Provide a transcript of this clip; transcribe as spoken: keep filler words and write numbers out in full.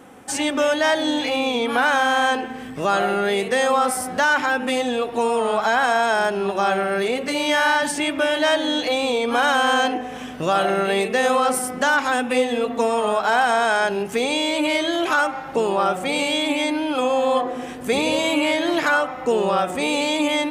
شبل الإيمان غرد واصدح بالقرآن غرد يا شبل الإيمان غرد واصدح بالقرآن فيه الحق وفيه النور فيه الحق وفيه